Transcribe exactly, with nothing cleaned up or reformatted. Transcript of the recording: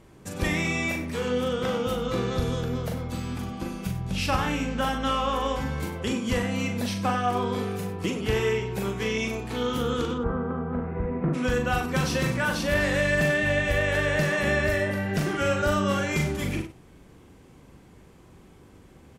Twinkle, scheint da noch in jedem Spalt, in jedem Winkel. Mit am Kasche, Kasche.